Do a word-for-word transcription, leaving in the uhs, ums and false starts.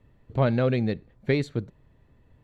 Upon noting that, faced with